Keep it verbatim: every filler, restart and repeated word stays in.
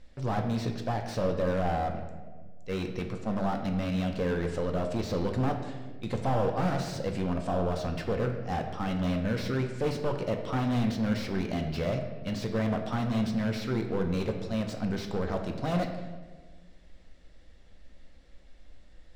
live music's back, so they're uh, they they perform a lot in the Manayunk area of Philadelphia. So look them up. You can follow us if you want to follow us on Twitter at Pineland Nursery, Facebook at Pinelands Nursery N J, Instagram at Pinelands Nursery or Native Plants underscore Healthy Planet.